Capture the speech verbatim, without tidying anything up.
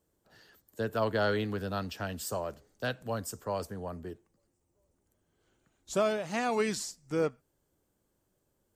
that they'll go in with an unchanged side. That won't surprise me one bit. So how is the